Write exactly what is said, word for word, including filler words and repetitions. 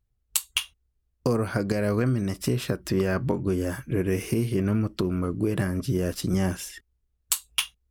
Oruhagara rw'eminekye eshatu ya bogoya ruri haihi n'omutumba gw'erangi ya kinyaatsi.